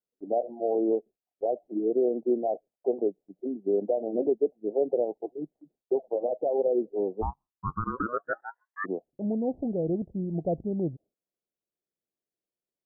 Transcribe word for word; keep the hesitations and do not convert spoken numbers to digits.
kudari moyo vachiverengi nakombe dzichizoenda nenhendo dzedu dzefederal police ndokubva vataura izvozvo. Munofunga here kuti mukati memwedzi